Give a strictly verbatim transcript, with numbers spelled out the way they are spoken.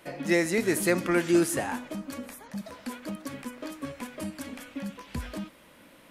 Just use the same producer.